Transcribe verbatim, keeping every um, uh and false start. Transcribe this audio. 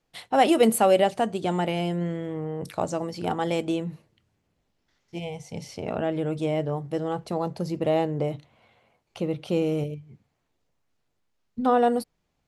Vabbè, io pensavo in realtà di chiamare, mm, cosa, come si chiama? Lady. Sì, sì, sì, ora glielo chiedo, vedo un attimo quanto si prende, che perché... No, l'anno scorso